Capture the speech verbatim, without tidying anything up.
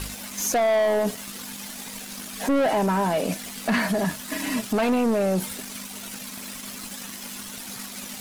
So, who am I? My name is